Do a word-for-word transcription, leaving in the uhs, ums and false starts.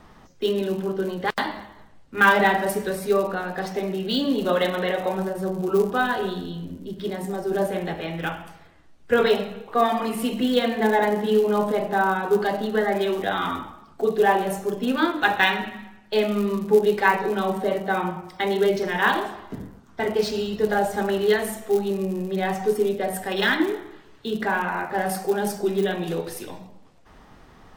tingui l'oportunitat, malgrat la situació que, que estem vivint, i veurem a veure com es desenvolupa i, i quines mesures hem de prendre. Però bé, com a municipi hem de garantir una oferta educativa de lleure cultural i esportiva, per tant, hem publicat una oferta a nivell general perquè així totes les famílies puguin mirar les possibilitats que hi ha i que cadascuna esculli la millor opció.